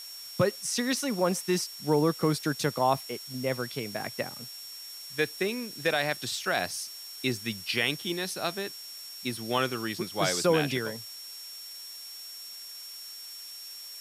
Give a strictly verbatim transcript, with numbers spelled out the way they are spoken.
But seriously, once this roller coaster took off, it never came back down. The thing that I have to stress is the jankiness of it is one of the reasons why it was so magical. Endearing.